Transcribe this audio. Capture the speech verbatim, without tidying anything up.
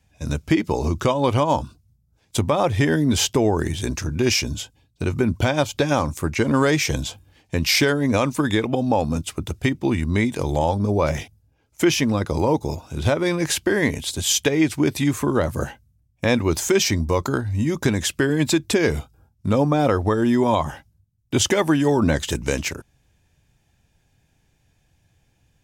and the people who call it home. It's about hearing the stories and traditions that have been passed down for generations and sharing unforgettable moments with the people you meet along the way. Fishing like a local is having an experience that stays with you forever. And with Fishing Booker, you can experience it too, no matter where you are. Discover your next adventure.